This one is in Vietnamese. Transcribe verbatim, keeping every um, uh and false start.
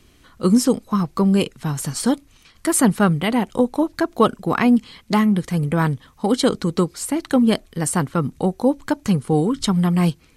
ứng dụng khoa học công nghệ vào sản xuất. Các sản phẩm đã đạt ô cốp cấp quận của Anh đang được thành đoàn hỗ trợ thủ tục xét công nhận là sản phẩm ô cốp cấp thành phố trong năm nay.